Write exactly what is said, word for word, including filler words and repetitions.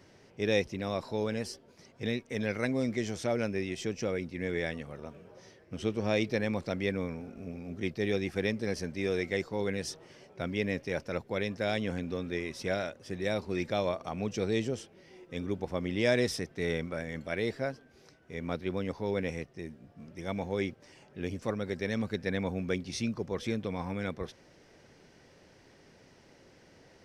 era destinado a jóvenes en el, en el rango en que ellos hablan de dieciocho a veintinueve años, ¿verdad? Nosotros ahí tenemos también un, un criterio diferente en el sentido de que hay jóvenes también este, hasta los cuarenta años en donde se, ha, se le ha adjudicado a, a muchos de ellos en grupos familiares, este, en, en parejas, en matrimonios jóvenes, este, digamos hoy los informes que tenemos que tenemos un veinticinco por ciento más o menos.